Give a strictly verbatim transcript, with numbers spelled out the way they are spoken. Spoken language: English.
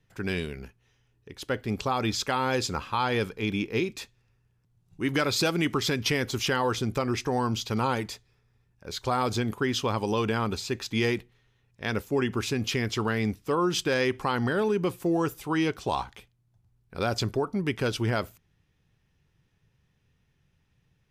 Afternoon. Expecting cloudy skies and a high of eighty-eight. We've got a seventy percent chance of showers and thunderstorms tonight. As clouds increase, we'll have a low down to sixty-eight and a forty percent chance of rain Thursday, primarily before three o'clock. Now that's important because we have